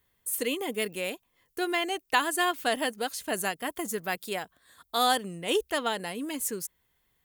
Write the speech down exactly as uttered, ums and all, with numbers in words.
سری نگر گئے تو میں نے تازہ فرحت بخش فضا کا تجربہ کیا اور نئی توانائی محسوس کی۔